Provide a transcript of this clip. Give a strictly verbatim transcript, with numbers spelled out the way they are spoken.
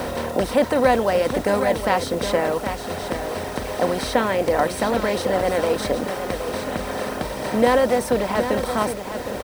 We hit the runway at the Go Red Fashion Show, and we shined at our celebration of innovation. None of this would have been possible